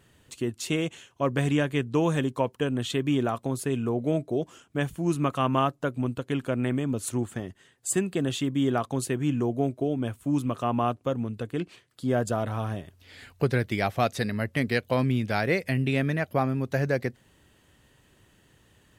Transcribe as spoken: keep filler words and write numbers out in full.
के छः और बहरिया के दो हेलीकॉप्टर नशेबी इलाकों से लोगों को महफूज मकामात तक मुंतकिल करने में मसरूफ़ हैं। सिंध के नशेबी इलाकों से भी लोगों को महफूज मकामात पर मुंतकिल किया जा रहा है। कुदरती आफात से निपटने के कौमी इदारे एन डी एम ए ने अक़वाम मुत्तहिदा के